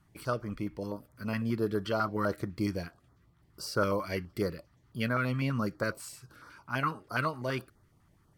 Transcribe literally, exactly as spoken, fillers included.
helping people, and I needed a job where I could do that. So I did it. You know what I mean? Like that's, I don't, I don't like